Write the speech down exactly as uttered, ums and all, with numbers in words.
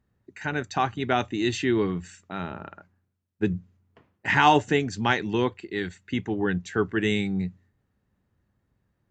kind of talking about the issue of uh, the how things might look if people were interpreting